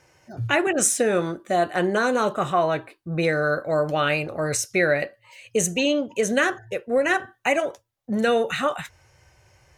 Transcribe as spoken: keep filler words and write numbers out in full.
I would assume that a non-alcoholic beer or wine or spirit is being, is not, we're not, I don't know how,